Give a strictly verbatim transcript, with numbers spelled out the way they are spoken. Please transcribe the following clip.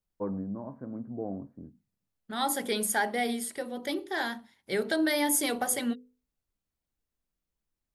Nossa, é muito bom, assim. Nossa, quem sabe é isso que eu vou tentar. Eu também, assim, eu passei